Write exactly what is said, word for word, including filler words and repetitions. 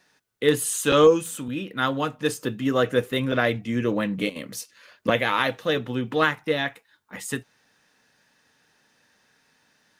is so sweet, and I want this to be like the thing that I do to win games. Like I play a blue black deck, I sit